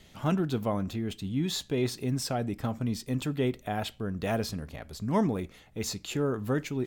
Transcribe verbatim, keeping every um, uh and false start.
hundreds of volunteers to use space inside the company's Intergate Ashburn data center campus, normally a secure, virtually